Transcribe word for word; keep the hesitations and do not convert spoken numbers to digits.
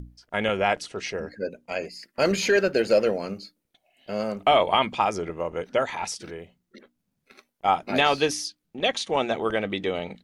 I know that's for sure. Good ice. I'm sure that there's other ones. Um, oh, I'm positive of it. There has to be. Uh, now, this next one that we're going to be doing,